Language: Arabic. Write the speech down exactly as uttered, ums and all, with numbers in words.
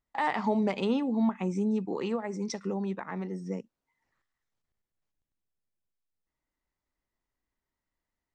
هم ايه وهم عايزين يبقوا ايه وعايزين شكلهم يبقى عامل ازاي.